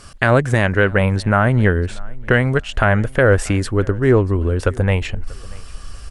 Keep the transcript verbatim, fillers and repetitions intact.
Alexandra reigned nine years, during which time the Pharisees were the real rulers of the nation.